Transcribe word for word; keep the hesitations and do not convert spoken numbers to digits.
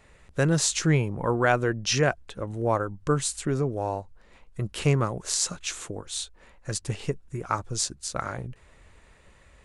Then a stream, or rather jet, of water burst through the wall and came out with such force as to hit the opposite side.